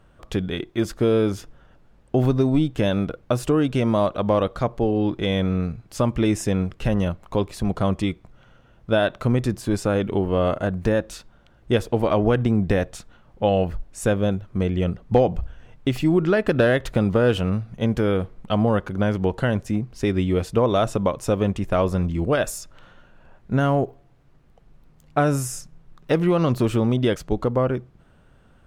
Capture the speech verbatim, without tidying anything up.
today is because over the weekend, a story came out about a couple in some place in Kenya called Kisumu County that committed suicide over a debt, yes, over a wedding debt of seven million bob. If you would like a direct conversion into a more recognizable currency, say the U S dollar, that's about seventy thousand U S. Now, as everyone on social media spoke about it,